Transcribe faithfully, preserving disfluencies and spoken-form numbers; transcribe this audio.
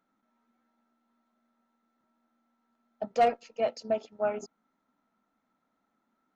And don't forget to make him wear his